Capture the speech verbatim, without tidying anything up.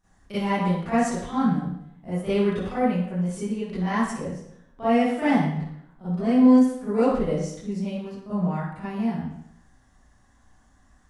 It had been pressed upon them, as they were departing from the city of Damascus, by a friend, a blameless chiropodist whose name was Omar Khayyam.